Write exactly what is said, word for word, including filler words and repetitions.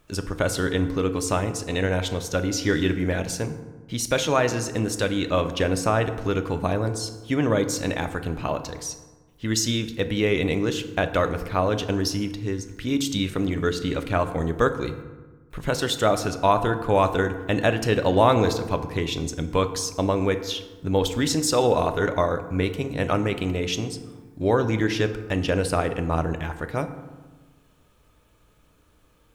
is a professor in political science and international studies here at U W Madison. He specializes in the study of genocide, political violence, human rights, and African politics. He received a B A in English at Dartmouth College and received his P H D from the University of California, Berkeley. Professor Strauss has authored, co-authored, and edited a long list of publications and books, among which the most recent solo-authored are Making and Unmaking Nations, War, Leadership, and Genocide in Modern Africa,